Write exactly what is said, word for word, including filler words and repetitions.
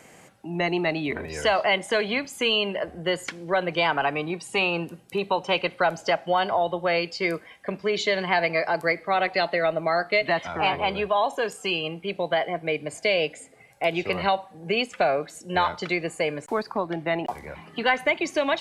many, many years. many years. So, and so you've seen this run the gamut. I mean, you've seen people take it from step one all the way to completion and having a, a great product out there on the market. That's correct. And, and you've also seen people that have made mistakes, and you sure. can help these folks not yeah. to do the same mistake. Of course, called inventing. You guys, thank you so much.